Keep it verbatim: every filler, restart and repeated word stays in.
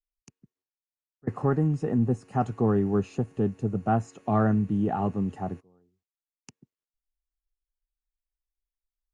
Recordings in this category were shifted to the Best R and B Album category.